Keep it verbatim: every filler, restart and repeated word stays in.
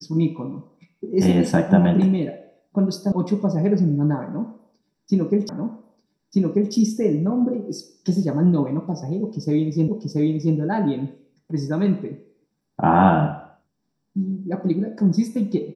es un icono. Es, Exactamente. Es la primera, cuando están ocho pasajeros en una nave, ¿no? Sino que el, ¿no? Sino que el chiste del nombre es que se llama el noveno pasajero, que se viene siendo, que se viene siendo el alien, precisamente. Ah. Y la película consiste en que